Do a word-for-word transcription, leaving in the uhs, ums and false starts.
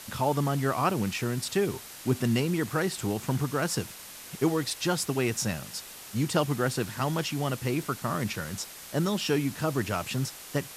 Call them on your auto insurance too with the Name Your Price tool from Progressive. It works just the way it sounds. You tell Progressive how much you want to pay for car insurance, and they'll show you coverage options that